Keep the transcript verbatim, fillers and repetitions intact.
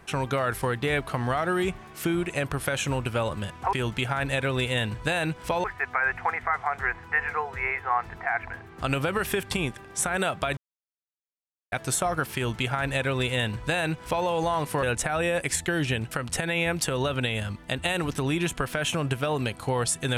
regard for a day of camaraderie, food, and professional development. Field behind Ederle Inn. Then, followed by the twenty-five hundredth Digital Liaison Detachment. On November fifteenth, sign up by at the soccer field behind Ederle Inn. Then, follow along for an Italia excursion from ten a m to eleven a m and end with the Leaders Professional Development course in the